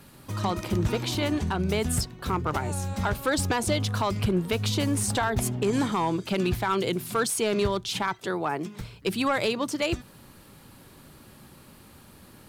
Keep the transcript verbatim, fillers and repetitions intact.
called Conviction Amidst Compromise. Our first message, called Conviction Starts in the Home, can be found in First Samuel chapter one. If you are able today,